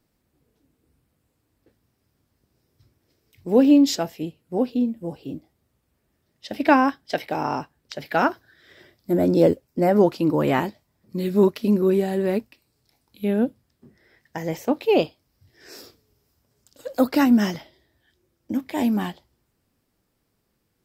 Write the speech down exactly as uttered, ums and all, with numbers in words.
Wohin, Schaffi? Wohin, wohin? Shafika, Shafika, Shafika. Ne menjél, ne walkingoljál. Ne walkingoljál meg. Jó? Az lesz oké? Okay? No, kijk maar. No, kijk maar.